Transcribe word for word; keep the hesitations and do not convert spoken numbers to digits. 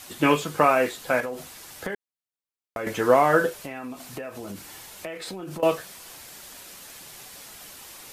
It's no surprise, titled Paradise by Gerard M. Devlin. Excellent book.